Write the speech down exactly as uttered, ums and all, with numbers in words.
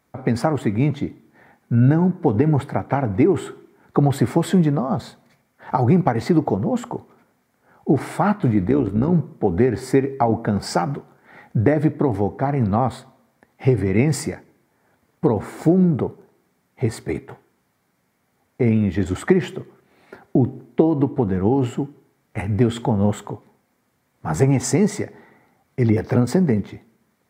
pensar o seguinte: não podemos tratar Deus como se fosse um de nós, alguém parecido conosco. O fato de Deus não poder ser alcançado deve provocar em nós reverência, profundo respeito. Em Jesus Cristo, o Todo-Poderoso é Deus conosco, mas em essência, Ele é transcendente,